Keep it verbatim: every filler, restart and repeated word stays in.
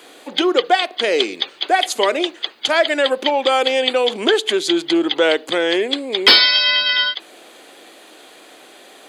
Due to back pain. That's funny. Tiger never pulled out any of those mistresses due to back pain.